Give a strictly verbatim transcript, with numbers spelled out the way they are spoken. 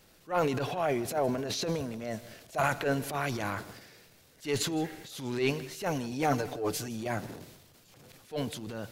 让你的话语在我们的生命里面扎根发芽，结出属灵像你一样的果子一样。奉主的